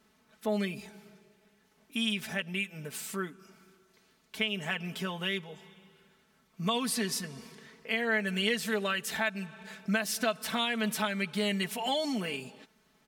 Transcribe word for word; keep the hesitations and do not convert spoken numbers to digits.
If only Eve hadn't eaten the fruit, Cain hadn't killed Abel, Moses and Aaron and the Israelites hadn't messed up time and time again. If only